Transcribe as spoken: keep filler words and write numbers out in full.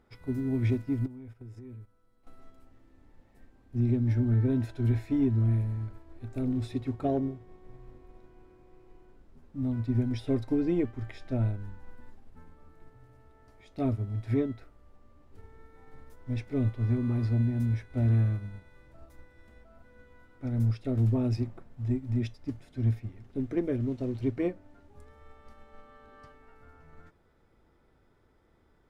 como o objetivo não é fazer, digamos, uma grande fotografia, não é, é estar num sítio calmo. Não tivemos sorte com o dia porque está, estava muito vento, mas pronto, deu mais ou menos para, para mostrar o básico de, deste tipo de fotografia. Portanto, primeiro montar o tripé.